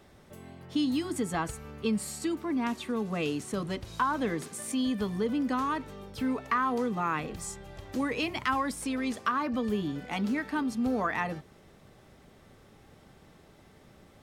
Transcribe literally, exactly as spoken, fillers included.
He uses us in supernatural ways so that others see the living God through our lives. We're in our series, I Believe, and here comes more out of